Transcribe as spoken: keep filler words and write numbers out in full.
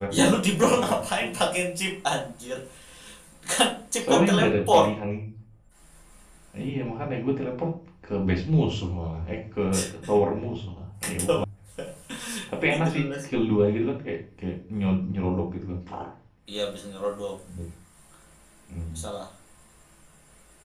Ya lu di Brawl ngapain pakai chip anjir? Kan chip kan teleport. Iya makanya gue teleport ke base musuh malah, eh ke tower musuh lah. Tapi enak sih skill dua gitu kan, kayak kayak nyerodok gitu kan. Iya bisa nyerodok. Hmm. Salah.